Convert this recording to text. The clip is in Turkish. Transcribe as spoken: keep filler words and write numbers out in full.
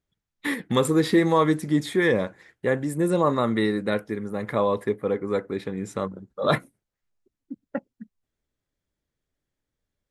Masada şey muhabbeti geçiyor ya. Ya biz ne zamandan beri dertlerimizden kahvaltı yaparak uzaklaşan insanlarız falan.